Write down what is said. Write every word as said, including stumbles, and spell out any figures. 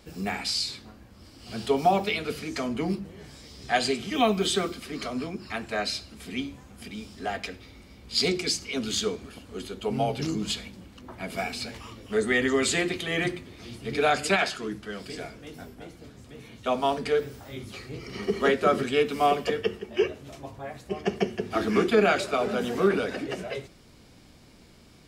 Nes. Een tomaten in de frikandel. En ze heel lang de soorten frikandel. En het is vrij, vrij lekker. Zeker in de zomer, als de tomaten goed zijn en vers zijn. Maar ik weet gewoon zitten, klerik. Je krijgt zes goede punten. Ja, manneke. Weet dat vergeten, manneke. Ja, je moet je recht stellen, dat is niet moeilijk.